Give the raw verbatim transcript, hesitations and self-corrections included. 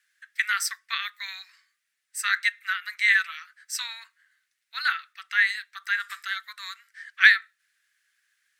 Pinasok pa ako sa gitna ng giyera. So, wala. Patay, patay na patay ako doon. Ay,